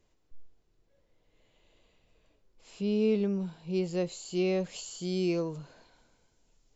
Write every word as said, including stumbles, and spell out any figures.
фильм изо всех сил